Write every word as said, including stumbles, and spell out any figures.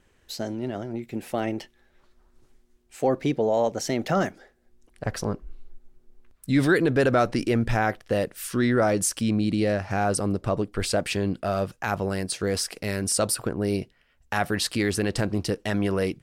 and, you know, you can find four people all at the same time. Excellent. You've written a bit about the impact that freeride ski media has on the public perception of avalanche risk and subsequently average skiers in attempting to emulate